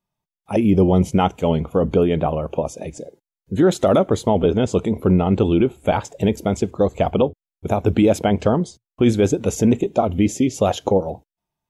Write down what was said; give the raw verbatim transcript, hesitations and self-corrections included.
that is the ones not going for a billion dollar plus exit. If you're a startup or small business looking for non-dilutive, fast, inexpensive growth capital without the B S Bank terms, please visit thesyndicate.vc slash coral.